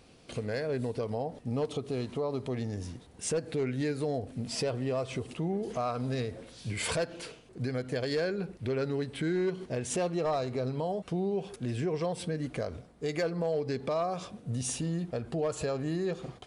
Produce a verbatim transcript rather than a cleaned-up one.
Outre-mer et notamment notre territoire de Polynésie. Cette liaison servira surtout à amener du fret, des matériels, de la nourriture. Elle servira également pour les urgences médicales. Également au départ, d'ici, elle pourra servir